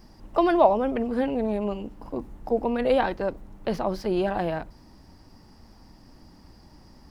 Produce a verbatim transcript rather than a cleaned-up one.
ก็มันบอกว่ามันเป็นเพื่อนกันไงมึงคือกูก็ไม่ได้อยากจะไปเซาซีอะไรอะ